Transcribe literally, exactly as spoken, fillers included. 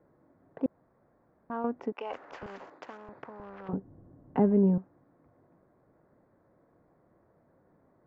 How to get to Tangpo Road Avenue?